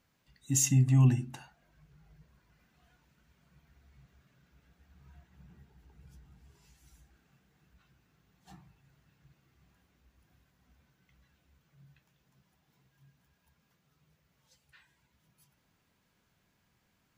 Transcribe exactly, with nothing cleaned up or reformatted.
esse violeta.